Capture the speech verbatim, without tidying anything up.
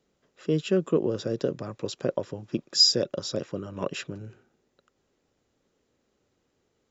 facial groups were cited but prospect of a week set aside for acknowledgement